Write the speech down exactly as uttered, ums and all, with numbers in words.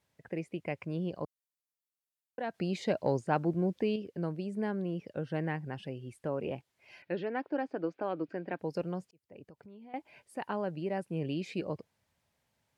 Charakteristika knihy o ktorá píše o zabudnutých, no významných ženách našej histórie. Žena, ktorá sa dostala do centra pozornosti v tejto knihe, sa ale výrazne líši od